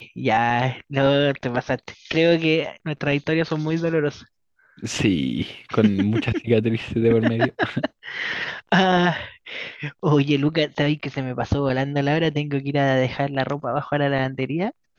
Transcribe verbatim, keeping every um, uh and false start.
Ya, no te pasaste. Creo que nuestras historias son muy dolorosas. Sí, con muchas cicatrices de por medio. Ah, oye, Lucas, ¿sabes que se me pasó volando la hora? Tengo que ir a dejar la ropa abajo a la lavandería.